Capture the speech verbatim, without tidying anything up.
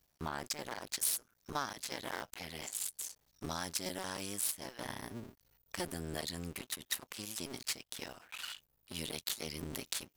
maceracısın. Macera perest. Macerayı seven kadınların gücü çok ilgini çekiyor. Yüreklerindeki